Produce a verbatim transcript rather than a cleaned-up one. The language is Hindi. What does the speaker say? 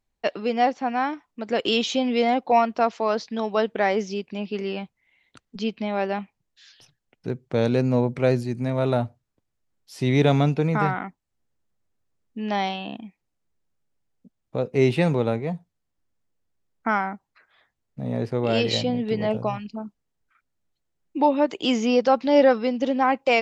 विनर था ना, मतलब एशियन विनर कौन था फर्स्ट नोबेल प्राइज जीतने के लिए, जीतने वाला। तो पहले नोबेल प्राइज जीतने वाला सीवी रमन तो नहीं थे? हाँ। नहीं। पर एशियन बोला क्या? हाँ। नहीं यार, इसका कोई आइडिया नहीं, एशियन तू विनर बता दे। कौन था? बहुत इजी है, तो अपने रविंद्रनाथ